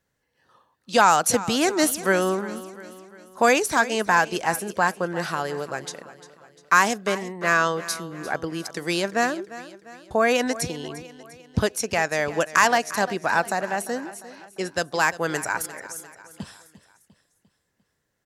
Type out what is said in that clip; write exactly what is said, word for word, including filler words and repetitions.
Y'all, to be in this room, Corey's talking about the Essence Black Women in Hollywood luncheon. I have been now to, I believe, three of them. Corey and the team put together what I like to tell people outside of Essence is the Black Women's Oscars.